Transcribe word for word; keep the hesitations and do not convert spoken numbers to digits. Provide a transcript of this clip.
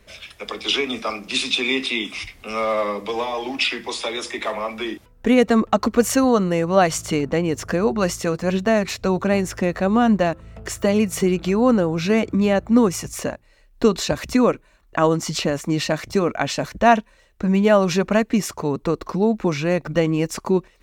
на протяжении там, десятилетий э, была лучшей постсоветской командой. При этом оккупационные власти Донецкой области утверждают, что украинская команда к столице региона уже не относится. Тот «Шахтер», а он сейчас не «Шахтер», а «Шахтар», поменял уже прописку. Тот клуб уже к Донецку